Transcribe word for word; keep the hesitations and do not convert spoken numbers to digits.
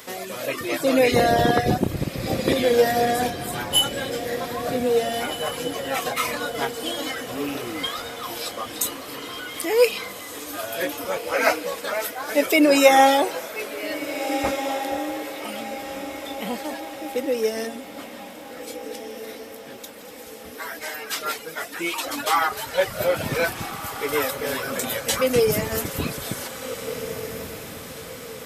Happy New Year. Happy New Year. Happy New Year. Hey. Happy New Year. Happy New Year. Happy New Year.